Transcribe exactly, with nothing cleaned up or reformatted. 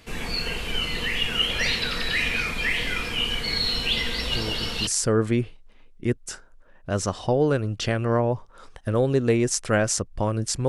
to survey it as a whole and in general, and only lay stress upon its